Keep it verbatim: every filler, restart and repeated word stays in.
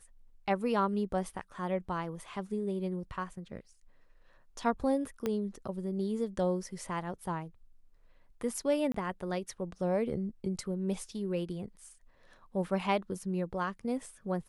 Every omnibus that clattered by was heavily laden with passengers. Tarpaulins gleamed over the knees of those who sat outside. This way and that the lights were blurred in, into a misty radiance. Overhead was mere blackness, whence